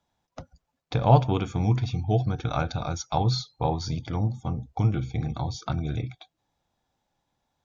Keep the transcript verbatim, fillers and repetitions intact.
Der Ort wurde vermutlich im Hochmittelalter als Ausbausiedlung von Gundelfingen aus angelegt.